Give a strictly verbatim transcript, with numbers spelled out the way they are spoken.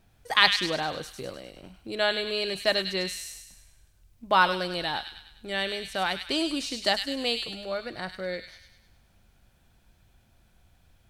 it's actually what I was feeling. You know what I mean? Instead of just bottling it up. You know what I mean? So I think we should definitely make more of an effort